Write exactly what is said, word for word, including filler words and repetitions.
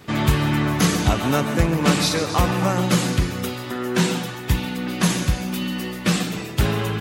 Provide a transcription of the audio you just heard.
I've nothing much to offer.